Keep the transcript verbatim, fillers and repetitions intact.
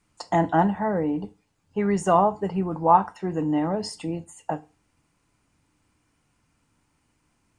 and unhurried, he resolved that he would walk through the narrow streets of